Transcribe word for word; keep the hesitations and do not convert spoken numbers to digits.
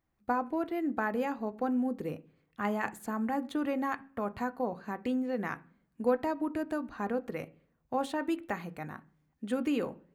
ᱵᱟᱵᱚᱨ ᱨᱮᱱ ᱵᱟᱨᱭᱟ ᱦᱚᱯᱚᱱ ᱢᱩᱫᱽᱨᱮ ᱟᱭᱟᱜ ᱥᱟᱢᱨᱟᱡᱽᱡᱚ ᱨᱮᱱᱟᱜ ᱴᱚᱴᱷᱟᱠᱚ ᱦᱟᱹᱴᱤᱧ ᱨᱮᱱᱟᱜ ᱜᱚᱴᱟᱵᱩᱴᱟᱹ ᱫᱚ ᱵᱷᱟᱨᱚᱛ ᱨᱮ ᱚᱼᱥᱟᱹᱵᱤᱠ ᱛᱟᱦᱮᱸᱠᱟᱱᱟ, ᱡᱚᱫᱤᱭᱚ